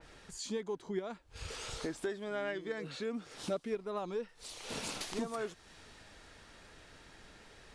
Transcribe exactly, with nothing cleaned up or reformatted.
Z śniegu od chuja. Jesteśmy na największym. Napierdalamy. Nie ma już